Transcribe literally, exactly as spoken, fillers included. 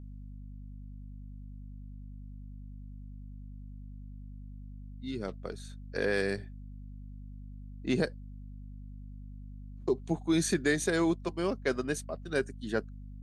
Ih, rapaz. É. E re- por coincidência, eu tomei uma queda nesse patinete aqui já.